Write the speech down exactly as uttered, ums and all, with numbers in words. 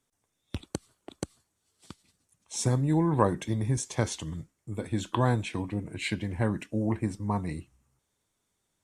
Samuel wrote in his testament that his grandchildren should inherit all his money.